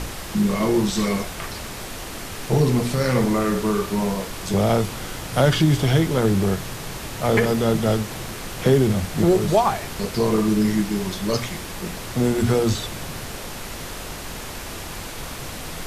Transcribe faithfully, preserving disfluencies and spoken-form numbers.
You know, I was uh, I wasn't a fan of Larry Bird growing up. So I, I actually used to hate Larry Bird. I, I, I, I hated him. Well, why? I thought everything he did was lucky. I mean, because